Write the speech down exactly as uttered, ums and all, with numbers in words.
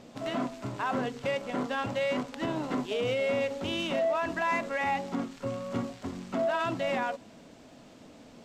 I will catch him someday soon. Yes, he is one black rat. Someday I'll